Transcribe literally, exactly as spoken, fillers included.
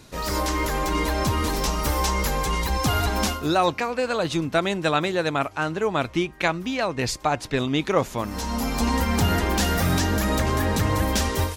L'alcalde de l'Ajuntament de l'Ametlla de Mar, Andreu Martí, canvia el despatx pel micròfon.